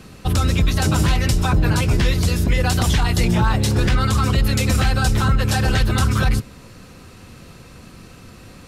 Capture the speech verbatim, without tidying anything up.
Aufkomme, gib ich einfach einen Fakt, denn eigentlich ist mir das auch scheißegal. Ich bin immer noch am Rätsel, mir Gewalt bekannt, wenn leider Leute machen, frag ich